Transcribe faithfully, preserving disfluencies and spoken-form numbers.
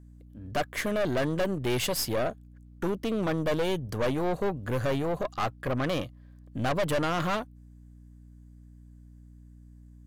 दक्षिणलण्डन् देशस्य टूतिङ् मण्डले द्वयोः गृहयोः आक्रमणे नव जनाः